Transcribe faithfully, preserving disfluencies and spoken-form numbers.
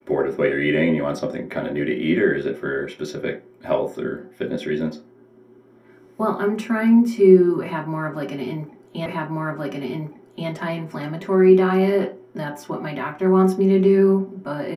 bored with what you're eating and you want something kind of new to eat, or is it for specific health or fitness reasons? Well, I'm trying to have more of like an in, have more of like an in, anti-inflammatory diet. That's what my doctor wants me to do, but